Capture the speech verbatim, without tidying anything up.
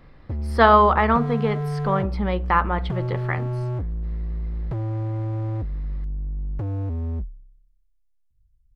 So I don't think it's going to make that much of a difference.